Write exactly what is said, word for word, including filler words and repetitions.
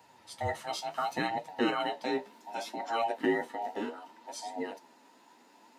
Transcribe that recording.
Start freshly contact with the bait on empty. This will drain the beer from the beer. This is weird.